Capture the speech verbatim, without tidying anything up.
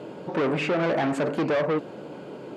Provisional answer কি দেওয়া হয়েছে?